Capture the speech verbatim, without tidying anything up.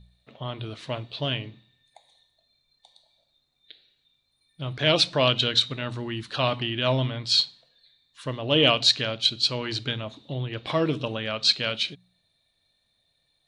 onto the front plane. Now, in past projects, whenever we've copied elements from a layout sketch, it's always been a, only a part of the layout sketch.